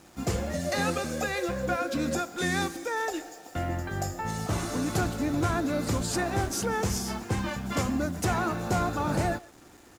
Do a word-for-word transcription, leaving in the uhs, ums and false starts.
Everything about you's uplifting. When you touch me, mine is so senseless. From the top of my head